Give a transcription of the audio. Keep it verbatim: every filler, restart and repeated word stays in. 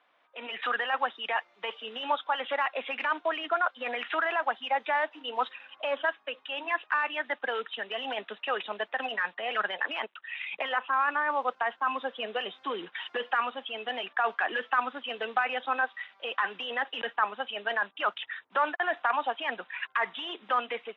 En el sur de La Guajira definimos cuál será ese gran polígono y en el sur de La Guajira ya definimos esas pequeñas áreas de producción de alimentos que hoy son determinantes del ordenamiento. En la sabana de Bogotá estamos haciendo el estudio, lo estamos haciendo en el Cauca, lo estamos haciendo en varias zonas eh, andinas y lo estamos haciendo en Antioquia. ¿Dónde lo estamos haciendo? Allí donde se